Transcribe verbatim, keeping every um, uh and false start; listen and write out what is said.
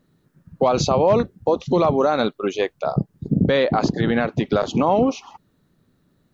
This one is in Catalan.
Qualsevol pot col·laborar en el projecte, bé escrivint articles nous,